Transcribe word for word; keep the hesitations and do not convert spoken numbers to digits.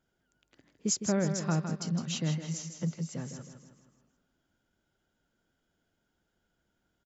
His parents, however, did not share his enthusiasm.